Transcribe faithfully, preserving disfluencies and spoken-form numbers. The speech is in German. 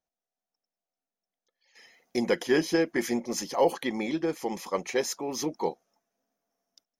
In der Kirche befinden sich auch Gemälde von Francesco Succo.